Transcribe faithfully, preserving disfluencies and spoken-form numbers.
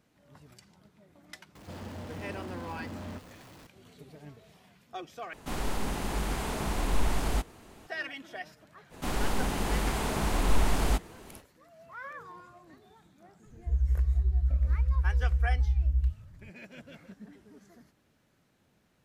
The head on the right. Oh, sorry. Out of interest. Hands up, French.